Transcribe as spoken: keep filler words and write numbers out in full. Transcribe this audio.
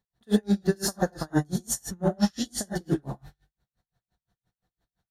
deux mille deux cent quatre-vingt-dix, Montchy Saint-Éloi.